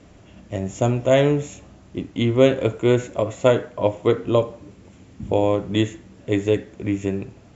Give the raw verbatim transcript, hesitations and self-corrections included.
and sometimes it even occurs outside of wedlock for this exact reason